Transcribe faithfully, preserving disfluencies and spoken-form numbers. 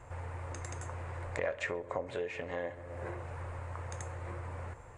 the actual composition here.